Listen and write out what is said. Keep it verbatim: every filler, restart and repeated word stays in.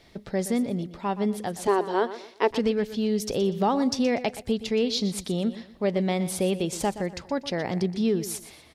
a prison in the province of Sabha after they refused a volunteer expatriation scheme where the men say they suffered torture and abuse.